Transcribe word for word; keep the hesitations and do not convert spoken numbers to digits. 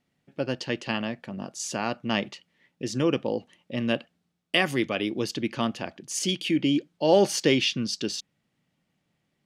by the Titanic on that sad night is notable in that everybody was to be contacted. C Q D, all stations destroyed.